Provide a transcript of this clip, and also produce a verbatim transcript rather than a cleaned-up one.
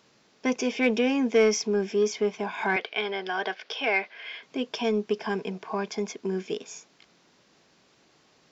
But if you're doing these movies with your heart and a lot of care, they can become important movies.